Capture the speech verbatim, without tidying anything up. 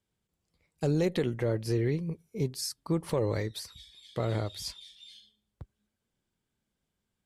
A little drudgery is good for wives, perhaps.